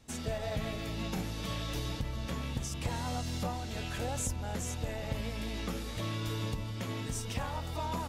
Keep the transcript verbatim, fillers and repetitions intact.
It's California Christmas Day. It's California.